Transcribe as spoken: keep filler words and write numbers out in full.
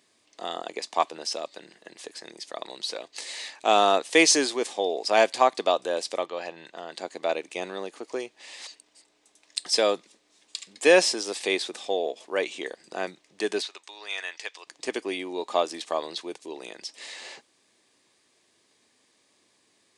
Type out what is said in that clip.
uh, I guess, popping this up and, and fixing these problems. So uh, faces with holes. I have talked about this, but I'll go ahead and uh, talk about it again really quickly. So this is a face with hole right here. I did this with a Boolean, and typically, typically you will cause these problems with Booleans.